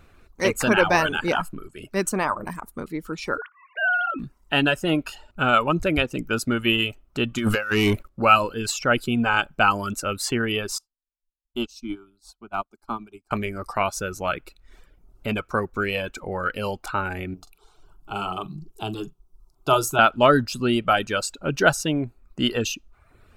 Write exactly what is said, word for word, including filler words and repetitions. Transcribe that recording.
It could have been, yeah. Half movie. It's an hour and a half movie for sure. And I think uh, one thing I think this movie did do very well is striking that balance of serious issues without the comedy coming across as like inappropriate or ill-timed. Um, and it does that largely by just addressing the issue